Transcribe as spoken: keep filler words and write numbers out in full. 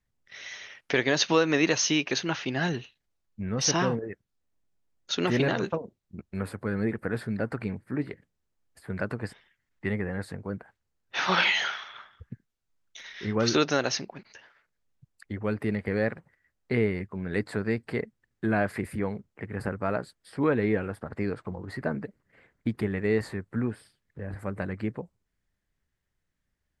Pero que no se puede medir así, que es una final. No se puede Pesado, medir. es una Tienes final. razón, no se puede medir, pero es un dato que influye. Es un dato que se- tiene que tenerse en cuenta. Bueno, pues tú Igual, lo tendrás en cuenta. igual tiene que ver eh, con el hecho de que la afición de Crystal Palace suele ir a los partidos como visitante y que le dé ese plus que le hace falta al equipo